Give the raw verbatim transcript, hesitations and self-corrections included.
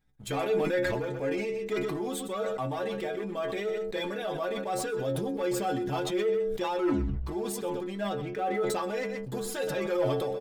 જ્યારે મને ખબર પડી કે ક્રૂઝ પર અમારી કેબિન માટે તેમણે અમારી પાસે વધુ પૈસા લીધા છે, ત્યારે ક્રૂઝ કંપનીના અધિકારીઓ સામે ગુસ્સે થઈ ગયો હતો.